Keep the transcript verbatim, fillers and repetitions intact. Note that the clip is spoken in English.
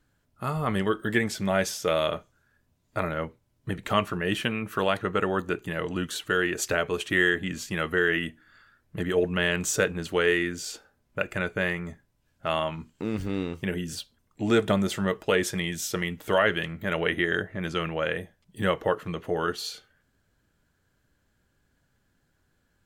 Oh, I mean, we're, we're getting some nice, uh, I don't know, maybe confirmation, for lack of a better word, that, you know, Luke's very established here. He's, you know, very maybe old man, set in his ways, that kind of thing. Um, mm-hmm. You know, he's lived on this remote place and he's, I mean, thriving in a way here in his own way, you know, apart from the Force.